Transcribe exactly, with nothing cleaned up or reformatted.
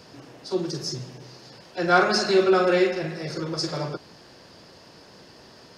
So moet jy dit sien. En daarom is dit heel belangrijk, en eigenlijk was ik al op